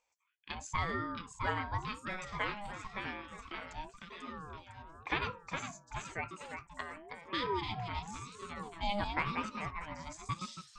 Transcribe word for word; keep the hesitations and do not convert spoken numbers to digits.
And so, while I wasn't really practicing kind of just, just for, um, mainly because, you know, being a practitioner, I mean, just